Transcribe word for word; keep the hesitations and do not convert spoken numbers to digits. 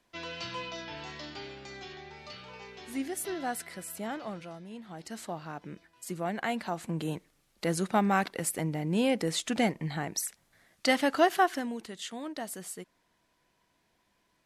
Sie wissen, was Christian und Romin heute vorhaben. Sie wollen einkaufen gehen. Der Supermarkt ist in der Nähe des Studentenheims. Der Verkäufer vermutet schon, dass es sich